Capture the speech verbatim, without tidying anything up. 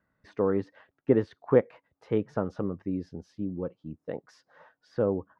stories, get his quick takes on some of these and see what he thinks. So